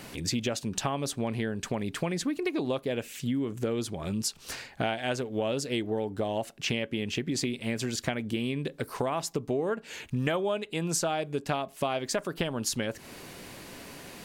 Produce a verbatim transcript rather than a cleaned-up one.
You can see Justin Thomas won here in twenty twenty, so we can take a look at a few of those ones. Uh, as it was a World Golf Championship, you see answers just kind of gained across the board. No one inside the top five except for Cameron Smith.